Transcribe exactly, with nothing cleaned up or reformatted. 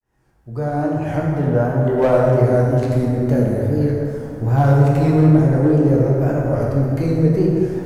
وقال الحمد لله أني وارث هذه القيمة التاريخية وهذه القيمة المعنوية اللي ربحنا وعدت من قيمتي